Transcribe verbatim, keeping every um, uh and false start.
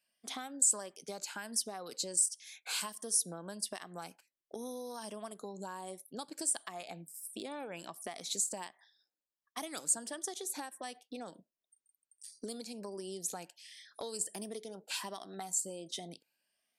Times like there are times where I would just have those moments where I'm like, oh, I don't want to go live. Not because I am fearing of that. It's just that, I don't know, sometimes I just have like, you know, limiting beliefs like, oh, is anybody going to care about a message? And